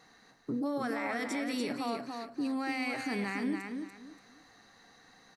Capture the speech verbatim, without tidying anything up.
不过我来了这里以后，因为很难